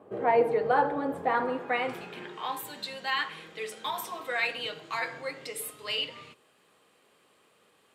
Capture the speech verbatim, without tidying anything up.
Surprise your loved ones, family, friends. You can also do that. There's also a variety of artwork displayed.